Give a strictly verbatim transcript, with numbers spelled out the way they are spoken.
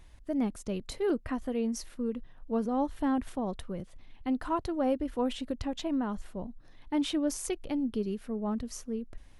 The next day, too, Catherine's food was all found fault with, and caught away before she could touch a mouthful, and she was sick and giddy for want of sleep.